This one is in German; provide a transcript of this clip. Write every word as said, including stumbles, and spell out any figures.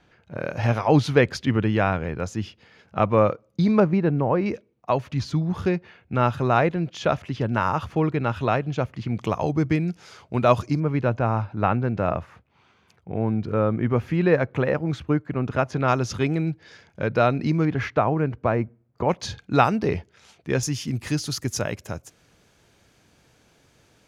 äh, herauswächst über die Jahre, dass ich aber immer wieder neu auf die Suche nach leidenschaftlicher Nachfolge, nach leidenschaftlichem Glaube bin und auch immer wieder da landen darf. Und ähm, über viele Erklärungsbrücken und rationales Ringen äh, dann immer wieder staunend bei Gott lande, der sich in Christus gezeigt hat.